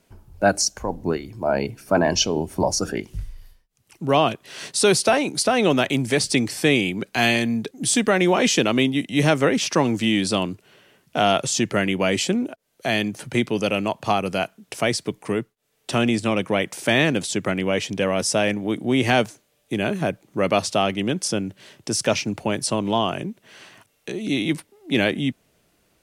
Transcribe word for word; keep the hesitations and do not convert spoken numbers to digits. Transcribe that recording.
That's probably my financial philosophy. Right. So staying staying on that investing theme and superannuation, I mean, you, you have very strong views on uh, superannuation. And for people that are not part of that Facebook group, Tony's not a great fan of superannuation, dare I say, and we, we have, you know, had robust arguments and discussion points online. You've, you know, you